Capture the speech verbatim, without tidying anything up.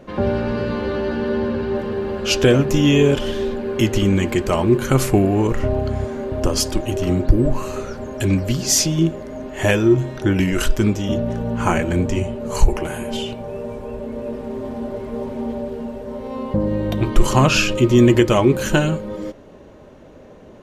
Stell dir in deinen Gedanken vor, dass du in deinem Bauch eine weisse, hell leuchtende, heilende Kugel hast. Und du kannst in deinen Gedanken